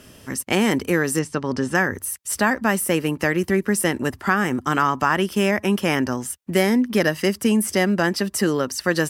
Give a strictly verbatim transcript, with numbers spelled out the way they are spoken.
and irresistible desserts. Start by saving thirty-three percent with Prime on all body care and candles. Then get a fifteen-stem bunch of tulips for just